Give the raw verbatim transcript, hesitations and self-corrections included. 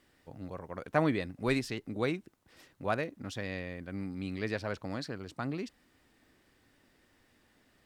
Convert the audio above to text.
un gorro corto. Está muy bien. Wade, Wade, Wade, no sé, en mi inglés ya sabes cómo es, el Spanglish.